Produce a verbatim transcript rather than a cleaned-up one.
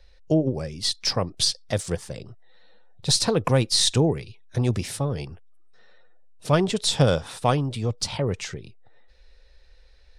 always trumps everything. Just tell a great story and you'll be fine. Find your turf, find your territory.